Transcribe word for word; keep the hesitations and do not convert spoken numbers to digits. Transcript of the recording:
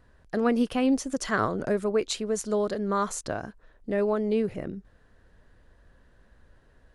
And when he came to the town over which he was lord and master, no one knew him.